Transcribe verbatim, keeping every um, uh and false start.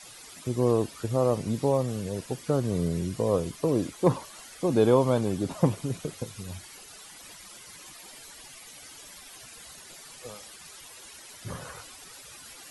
그거 그 사람 이 번에 뽑자니 이거 또 또 또 내려오면은 이게 다 문제거든요.